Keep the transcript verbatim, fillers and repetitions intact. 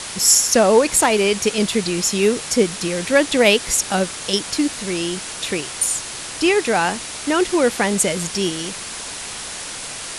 So excited to introduce you to Deirdre Drakes of eight two three Treats. Deirdre, known to her friends as Dee,